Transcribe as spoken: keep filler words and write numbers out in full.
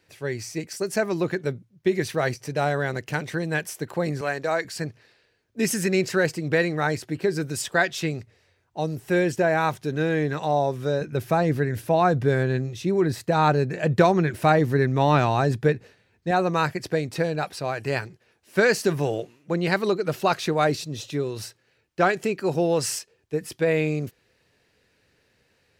three six. Let's have a look at the biggest race today around the country, and that's the Queensland Oaks. And this is an interesting betting race because of the scratching on Thursday afternoon of uh, the favourite in Fireburn, and she would have started a dominant favourite in my eyes, but now the market's been turned upside down. First of all, when you have a look at the fluctuations, Jules, don't think a horse that's been